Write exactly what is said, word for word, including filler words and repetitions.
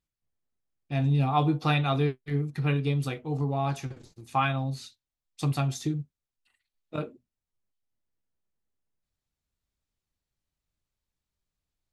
And, you know, I'll be playing other competitive games like Overwatch or Finals sometimes too. But